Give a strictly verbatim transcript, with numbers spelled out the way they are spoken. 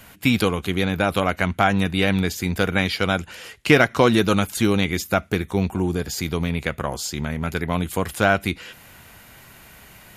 titolo che viene dato alla campagna di Amnesty International che raccoglie donazioni e che sta per concludersi domenica prossima. I matrimoni forzati